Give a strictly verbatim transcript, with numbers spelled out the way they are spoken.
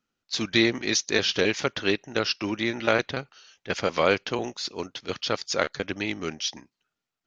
Zudem ist er stellvertretender Studienleiter der Verwaltungs- und Wirtschaftsakademie München.